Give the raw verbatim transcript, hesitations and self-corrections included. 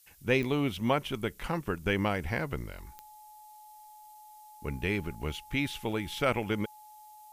they lose much of the comfort they might have in them. When David was peacefully settled in the